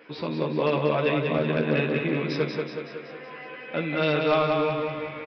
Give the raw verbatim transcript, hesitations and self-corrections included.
صلى الله عليه وعلى آله وسلم. أما بعد،